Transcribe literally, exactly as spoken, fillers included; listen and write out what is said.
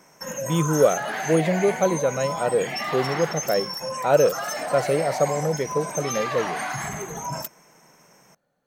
बिहुआ बयजोंबो फालिजानाय आरो बयनिबो थाखाय आरो गासै आसामावनो बेखौ फालिनाय जायो।